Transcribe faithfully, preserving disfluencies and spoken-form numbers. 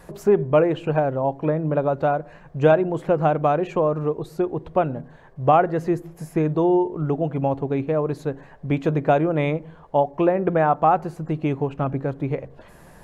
सबसे बड़े शहर ऑकलैंड में लगातार जारी मूसलाधार बारिश और उससे उत्पन्न बाढ़ जैसी स्थिति से दो लोगों की मौत हो गई है और इस बीच अधिकारियों ने ऑकलैंड में आपात स्थिति की घोषणा भी कर दी है।